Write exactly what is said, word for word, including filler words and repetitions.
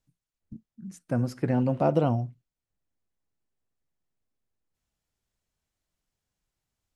Estamos criando um padrão.